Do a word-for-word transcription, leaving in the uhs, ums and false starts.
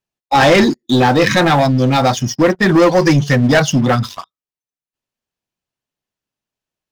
A él la dejan abandonada a su suerte luego de incendiar su granja.